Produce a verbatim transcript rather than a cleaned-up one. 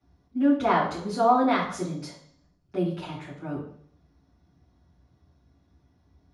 "No doubt it was all an accident," Lady Cantrip wrote.